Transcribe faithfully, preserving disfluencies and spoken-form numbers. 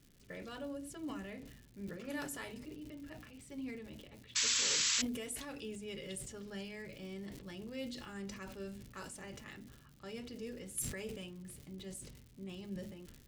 spray bottle with some water and bring it outside. You could even put ice in here to make it extra cold. And guess how easy it is to layer in language on top of outside time. All you have to do is spray things and just name the thing.